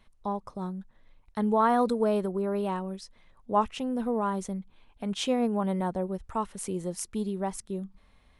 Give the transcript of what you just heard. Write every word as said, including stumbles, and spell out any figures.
all clung, and whiled away the weary hours, watching the horizon and cheering one another with prophecies of speedy rescue.